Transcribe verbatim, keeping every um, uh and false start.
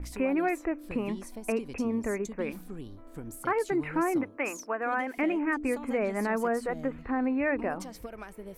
January fifteenth, eighteen thirty-three. I have been trying to think whether I am any happier today than I was at this time a year ago.